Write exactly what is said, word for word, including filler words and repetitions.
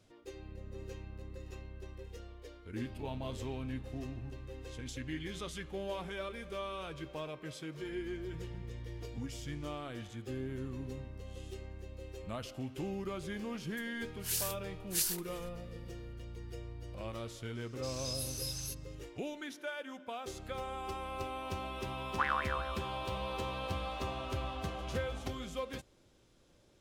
Rito amazônico sensibiliza-se com a realidade para perceber os sinais de Deus nas culturas e nos ritos, para enculturar, para celebrar o mistério pascal.